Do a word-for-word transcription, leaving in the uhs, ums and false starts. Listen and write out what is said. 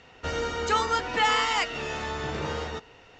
Don't look back!